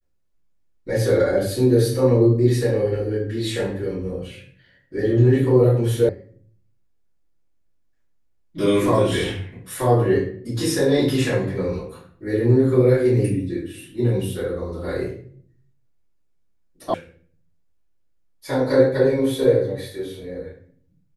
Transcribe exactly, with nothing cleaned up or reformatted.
Mesela Ersin Destanoğlu bir sene oynadı ve bir şampiyonluğu var. Verimlilik olarak Muslera. Fabri. Doğrudur. Fabri. iki sene iki şampiyonluk. Verimlilik olarak yine yüzde yüz. Yine Muslera'dan daha iyi. Sen kale, kaleye Muslera yazmak istiyorsun yani.